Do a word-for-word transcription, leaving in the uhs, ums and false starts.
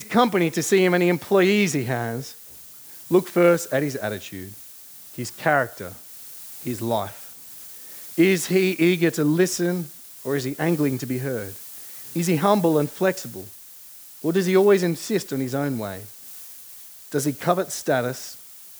company to see how many employees he has. Look first at his attitude, his character, his life. Is he eager to listen, or is he angling to be heard? Is he humble and flexible, or does he always insist on his own way? Does he covet status,